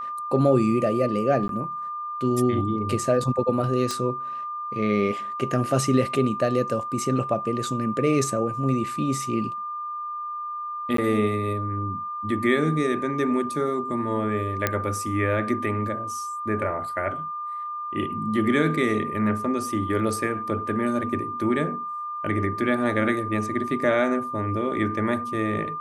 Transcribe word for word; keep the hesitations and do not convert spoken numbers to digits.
cómo vivir allá legal, ¿no? Tú que Sí. sabes un poco más de eso, eh, ¿qué tan fácil es que en Italia te auspicien los papeles una empresa o es muy difícil? Eh, yo creo que depende mucho como de la capacidad que tengas de trabajar. Y yo creo que en el fondo sí, yo lo sé por términos de arquitectura. Arquitectura es una carrera que es bien sacrificada en el fondo y el tema es que